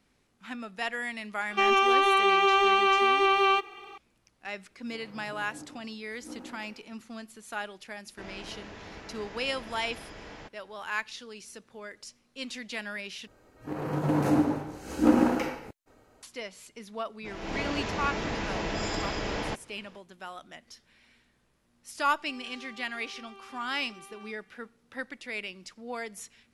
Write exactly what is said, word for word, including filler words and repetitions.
I'm a veteran environmentalist at age thirty-two. I've committed my last twenty years to trying to influence societal transformation to a way of life that will actually support intergenerational. Justice is what we are really talking about when we talk about sustainable development. Stopping the intergenerational crimes that we are per perpetrating towards